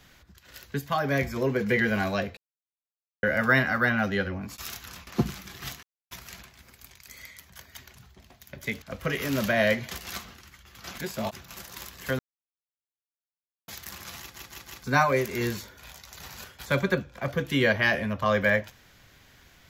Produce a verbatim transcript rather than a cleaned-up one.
This poly bag is a little bit bigger than I like. I ran, I ran out of the other ones. I take, I put it in the bag. This off. Turn. So now it is. So I put the, I put the uh, hat in the poly bag.